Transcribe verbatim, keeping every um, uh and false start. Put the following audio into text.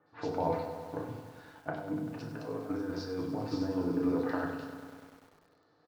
football. Um, what's the name of the middle of the park?